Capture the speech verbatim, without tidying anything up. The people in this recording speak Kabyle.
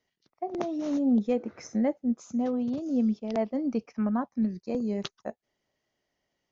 Tannayin i nga deg snat n tesnawiyin yemgaraden deg temnaḍt n Bgayet.